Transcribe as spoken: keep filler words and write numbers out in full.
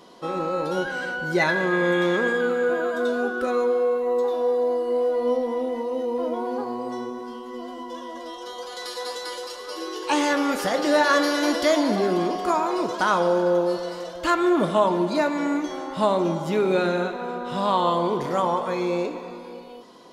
dặn câu em sẽ đưa anh trên những con tàu thăm hòn dâm, hòn dừa, hòn rọi.